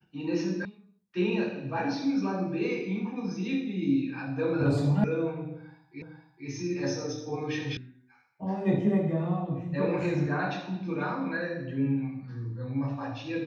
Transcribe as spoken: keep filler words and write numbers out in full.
E nesse tem vários filmes lá do B, inclusive A Dama da Nacional? Solidão, esse, essas porno chanchada. Olha que legal, que É um interessante. resgate cultural, né, de um, é uma fatia